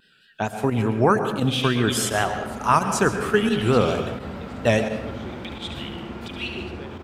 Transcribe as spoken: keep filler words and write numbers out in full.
Uh, for your work and for yourself, odds are pretty good that